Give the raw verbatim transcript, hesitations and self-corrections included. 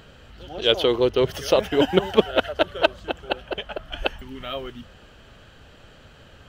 Je hebt zo'n groot hoofd, dat staat er gewoon op. Ja, gaat ook super. Jeroen Houwer die